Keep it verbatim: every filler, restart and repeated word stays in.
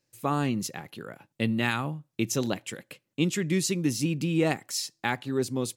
defines Acura, and now it's electric. Introducing the Z D X, Acura's most